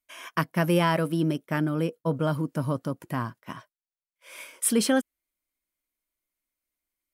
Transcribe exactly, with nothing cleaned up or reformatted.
a kaviárovými kanoly oblahu tohoto ptáka. Slyšel